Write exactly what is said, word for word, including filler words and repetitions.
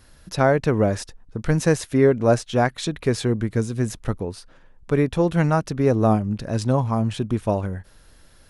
Tired to rest, the princess feared lest Jack should kiss her because of his prickles, but he told her not to be alarmed, as no harm should befall her.